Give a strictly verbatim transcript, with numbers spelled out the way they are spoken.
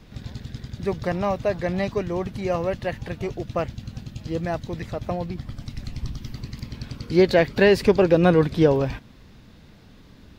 जो गन्ना होता है, गन्ने को लोड किया हुआ है ट्रैक्टर के ऊपर। ये मैं आपको दिखाता हूँ। अभी ये ट्रैक्टर है, इसके ऊपर गन्ना लोड किया हुआ है।